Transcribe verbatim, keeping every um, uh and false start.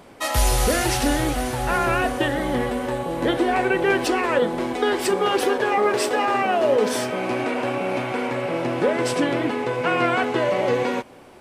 It's me, I think. If you're having a good time, make some noise for Darren Styles. It's me, I think.